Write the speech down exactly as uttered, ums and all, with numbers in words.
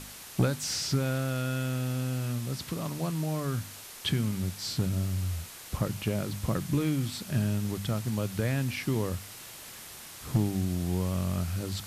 Let's uh, let's put on one more tune that's uh, part jazz, part blues, and we're talking about Dan Shure, who uh, has